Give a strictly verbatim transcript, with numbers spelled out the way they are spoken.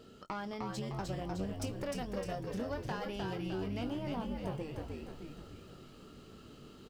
Anand G ಅವರನ್ನು ಚಿತ್ರರಂಗದ ಧ್ರುವ ತಾರೆ ಎಂದು ನೆನೆಯಲಾಗುತ್ತದೆ.